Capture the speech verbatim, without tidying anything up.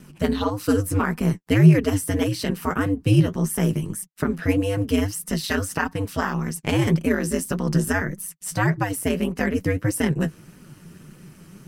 Then Whole Foods Market. They're your destination for unbeatable savings. From premium gifts to show-stopping flowers and irresistible desserts. Start by saving thirty-three percent with